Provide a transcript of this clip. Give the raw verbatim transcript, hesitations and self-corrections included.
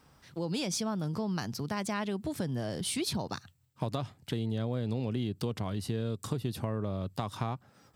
我们也希望能够满足大家这个部分的需求吧。好的，这一年我也努努力多找一些科学圈的大咖，